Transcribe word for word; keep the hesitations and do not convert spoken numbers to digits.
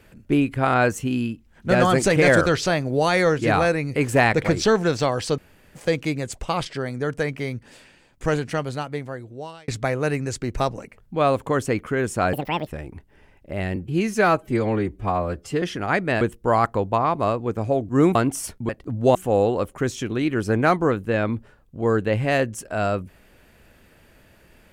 because he no, doesn't no, I'm saying care. That's what they're saying. Why are yeah, he letting exactly. the conservatives are so thinking it's posturing. They're thinking President Trump is not being very wise by letting this be public. Well, of course, they criticize him for everything. And he's not the only politician. I met with Barack Obama with a whole room once full of Christian leaders. A number of them were the heads of